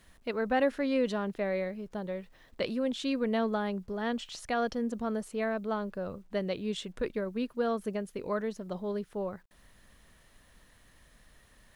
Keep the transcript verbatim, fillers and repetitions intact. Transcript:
"It were better for you, John Ferrier," he thundered, "that you and she were now lying blanched skeletons upon the Sierra Blanco, than that you should put your weak wills against the orders of the Holy Four."